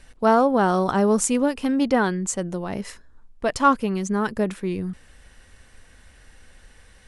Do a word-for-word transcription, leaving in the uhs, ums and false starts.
"Well, well, I will see what can be done," said the wife, "but talking is not good for you."